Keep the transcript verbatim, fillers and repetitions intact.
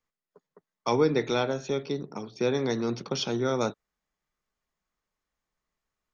Hauen deklarazioekin auziaren gainontzeko saioak datoz.